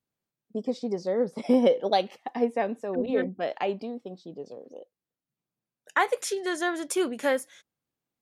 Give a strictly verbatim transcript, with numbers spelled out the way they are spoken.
because she deserves it. Like, I sound so mm-hmm. weird, but I do think she deserves it. I think she deserves it too, because